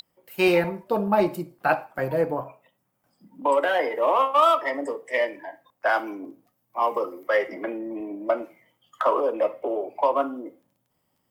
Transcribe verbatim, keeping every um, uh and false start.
แทนต้นไม้ที่ตัดไปได้บ่บ่ได้ดอกให้มันทดแทนฮะตามเอาเบิ่งไปนี่มันมันเขาเอิ้นว่าปลูกพอมัน